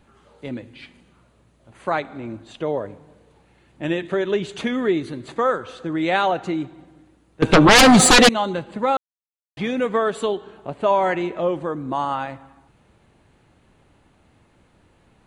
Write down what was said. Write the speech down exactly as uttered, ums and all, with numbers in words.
image, a frightening story. And it for at least two reasons. First, the reality that the one sitting on the throne has universal authority over my